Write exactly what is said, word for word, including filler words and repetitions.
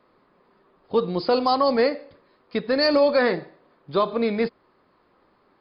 खुद मुसलमानों में कितने लोग हैं जो अपनी